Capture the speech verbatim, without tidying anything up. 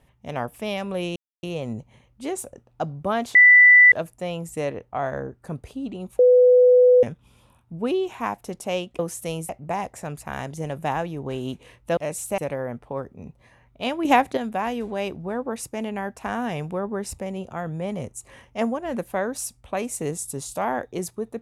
and our family and just a bunch of things that are competing for them. We have to take those things back sometimes and evaluate those that are important. And we have to evaluate where we're spending our time, where we're spending our minutes. And one of the first places to start is with the